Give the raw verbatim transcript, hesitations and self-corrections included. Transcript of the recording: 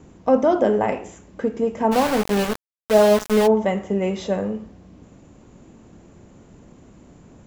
Although the lights quickly come on again, there was no ventilation.